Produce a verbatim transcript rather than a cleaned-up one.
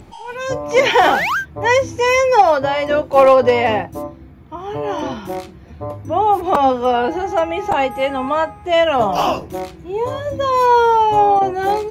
あらちゃん、何してんの台所で。あら、ばあばがささみ咲いてんの待ってろ。やだー。